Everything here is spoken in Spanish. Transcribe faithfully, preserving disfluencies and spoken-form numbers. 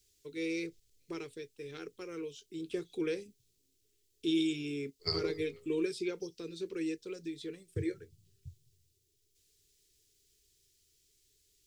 Creo que es para festejar para los hinchas culés y ah. para que el club le siga apostando ese proyecto en las divisiones inferiores.